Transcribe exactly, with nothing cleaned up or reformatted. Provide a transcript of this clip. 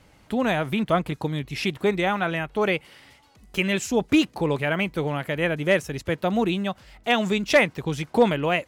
e ha vinto anche il Community Shield, quindi è un allenatore che nel suo piccolo, chiaramente con una carriera diversa rispetto a Mourinho, è un vincente, così come lo è